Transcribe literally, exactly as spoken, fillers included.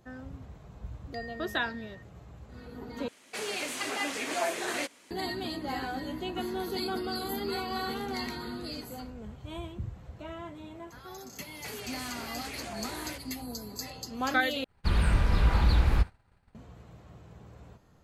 不上面。Money.